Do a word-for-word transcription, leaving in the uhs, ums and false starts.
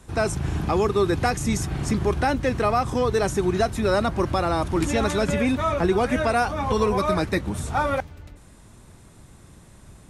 a bordo de taxis. Es importante el trabajo de la seguridad ciudadana por para la Policía Nacional Civil, al igual que para todos los guatemaltecos.